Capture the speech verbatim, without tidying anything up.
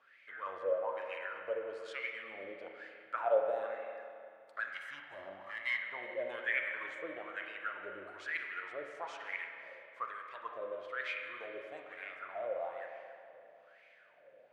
well, a long bit later, but it was the Soviet Union to battle them and defeat them, and go, and then they got rid of this freedom, and then go around and go do a crusade over there. It was very frustrating for the Republican administration, who they would think would have an ally